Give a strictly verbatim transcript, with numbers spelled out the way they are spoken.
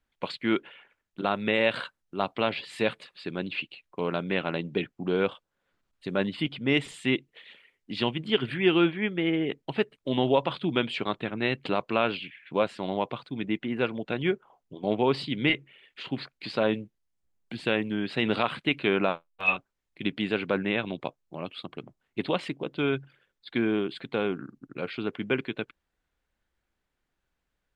Parce que la mer, la plage, certes, c'est magnifique. Quand la mer, elle a une belle couleur, c'est magnifique, mais c'est, j'ai envie de dire vu et revu, mais en fait, on en voit partout, même sur Internet, la plage, tu vois, c'est- on en voit partout, mais des paysages montagneux, on en voit aussi. Mais je trouve que ça a une, ça a une, ça a une rareté que la, que les paysages balnéaires n'ont pas. Voilà, tout simplement. Et toi, c'est quoi te, ce que, ce que t'as, la chose la plus belle que tu as